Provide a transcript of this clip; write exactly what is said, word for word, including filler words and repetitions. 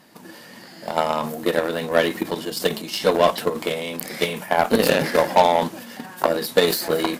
Um, we'll get everything ready. People just think you show up to a game, the game happens, yeah. and you go home. But it's basically